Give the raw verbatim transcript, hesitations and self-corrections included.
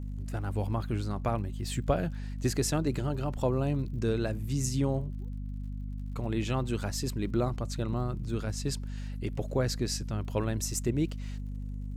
vous devez en avoir marre que je vous en parle, mais qui est super, disent que c'est un des grands, grands problèmes de la vision qu'ont les gens du racisme, les Blancs particulièrement du racisme, et pourquoi est-ce que c'est un problème systémique.